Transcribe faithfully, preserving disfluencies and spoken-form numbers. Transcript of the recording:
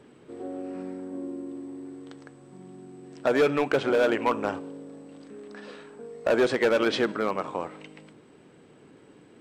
A Dios nunca se le da limosna. A Dios hay que darle siempre lo mejor.